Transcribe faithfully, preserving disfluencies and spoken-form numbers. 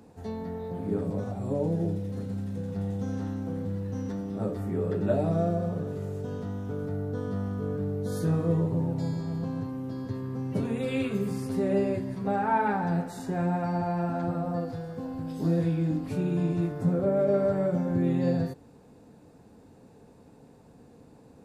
Your hope of your love, so please take my child. Will you keep her?